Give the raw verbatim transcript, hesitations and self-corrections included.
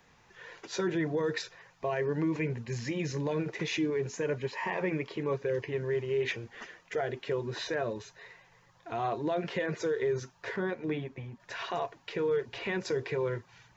Surgery works by removing the diseased lung tissue instead of just having the chemotherapy and radiation try to kill the cells. Uh, lung cancer is currently the top killer, cancer killer